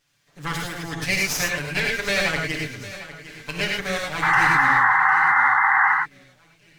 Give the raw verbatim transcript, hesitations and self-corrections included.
In verse thirty-four, Jesus said, "A new command I give you. A new command I give you.